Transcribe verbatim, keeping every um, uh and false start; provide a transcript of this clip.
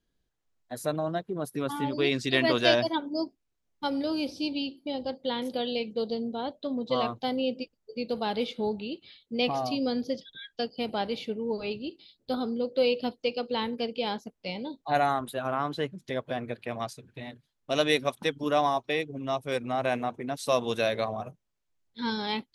ऐसा ना होना कि मस्ती मस्ती हाँ, में कोई वैसे इंसिडेंट हो वैसे जाए। अगर हम लोग हम लोग इसी वीक में अगर प्लान कर ले एक दो दिन बाद, तो मुझे हाँ लगता नहीं इतनी जल्दी तो बारिश होगी। नेक्स्ट ही हाँ मंथ से जहाँ तक है बारिश शुरू होएगी। तो हम लोग तो एक हफ्ते का प्लान करके आ सकते हैं ना। आराम से आराम से एक हफ्ते का प्लान करके हम आ सकते हैं। मतलब एक हफ्ते पूरा वहां पे घूमना फिरना रहना पीना सब हो जाएगा हमारा। हाँ